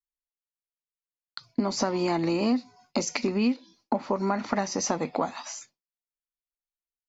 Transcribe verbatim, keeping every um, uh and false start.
No sabía leer, escribir o formar frases adecuadas.